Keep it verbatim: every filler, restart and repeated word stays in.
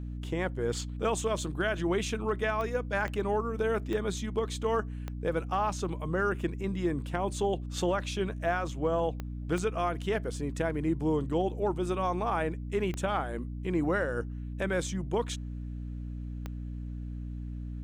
campus. They also have some graduation regalia back in order there at the M S U bookstore. They have an awesome American Indian Council selection as well. Visit on campus anytime you need blue and gold, or visit online anytime, anywhere. M S U Books.